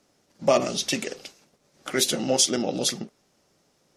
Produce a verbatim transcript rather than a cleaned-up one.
balance ticket, Christian, Muslim, or Muslim.